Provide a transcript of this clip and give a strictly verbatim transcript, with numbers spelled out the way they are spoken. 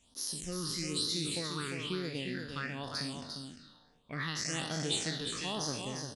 Supposedly too far away here they are quite ultimate, or has not understood the cause of them.